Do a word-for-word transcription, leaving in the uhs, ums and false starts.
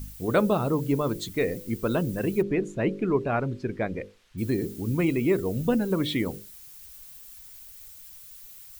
உடம்ப ஆரோக்கியமா வச்சுக்க இப்பெல்லாம் நிறைய பேர் சைக்கிள் ஓட்ட ஆரம்பிச்சிருக்காங்க. இது உண்மையிலேயே ரொம்ப நல்ல விஷயம்.